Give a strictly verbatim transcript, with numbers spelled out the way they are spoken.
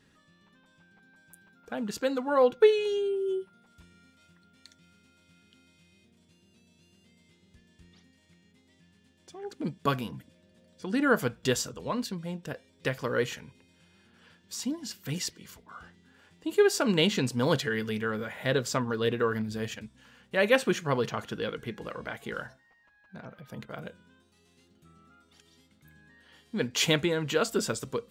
Time to spin the world. Whee! Something's been bugging me. It's the leader of Odessa, the ones who made that declaration. I've seen his face before. I think he was some nation's military leader or the head of some related organization. Yeah, I guess we should probably talk to the other people that were back here, now that I think about it. Even a champion of justice has to put